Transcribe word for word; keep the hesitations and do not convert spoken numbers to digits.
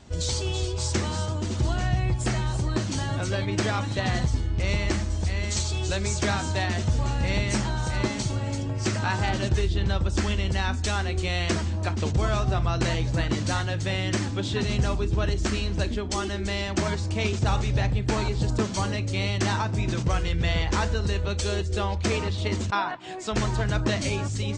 She spoke words that would melt. Now let me drop that in, in. Let me drop that in, in. I had a vision of us winning, now it's gone again. Got the world on my legs, landing Donovan. But shit ain't always what it seems like, you're one a man. Worst case, I'll be back in four years just to run again. Now I be the running man, I deliver goods, don't cater, shit's hot. Someone turn up the A C.